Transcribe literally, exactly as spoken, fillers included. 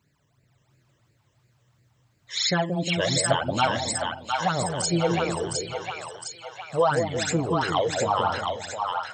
山泉散漫绕街流，万树桃花